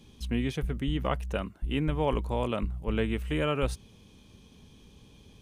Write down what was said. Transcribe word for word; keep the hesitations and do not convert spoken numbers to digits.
smyger sig förbi vakten in i vallokalen och lägger flera röster